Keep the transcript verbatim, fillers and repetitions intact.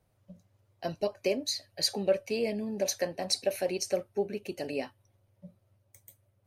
En poc temps es convertí en un dels cantants preferits del públic italià.